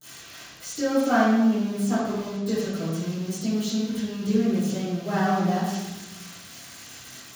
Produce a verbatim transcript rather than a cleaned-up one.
Still finding an insufferable difficulty in distinguishing between doing this thing well enough